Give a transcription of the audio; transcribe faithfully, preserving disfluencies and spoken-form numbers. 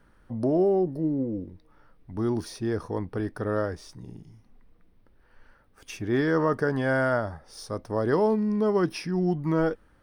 Богу был всех он прекрасней. В чрево коня, сотворенного чудно,